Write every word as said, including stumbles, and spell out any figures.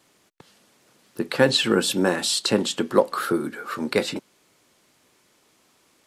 The cancerous mass tends to block food from getting